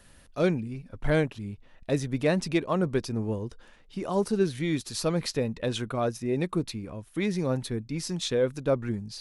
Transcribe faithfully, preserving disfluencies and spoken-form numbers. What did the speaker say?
Only, apparently, as he began to get on a bit in the world, he altered his views to some extent as regards the iniquity of freezing onto a decent share of the doubloons.